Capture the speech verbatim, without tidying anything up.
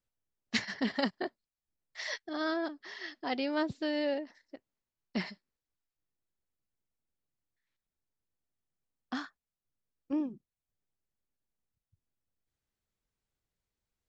ああ、あります。あ、うん。